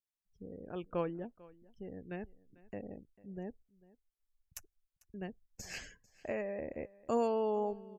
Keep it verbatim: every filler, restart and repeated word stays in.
και αλκοόλια. Και ναι, ε, ναι, ναι. Ε, ο,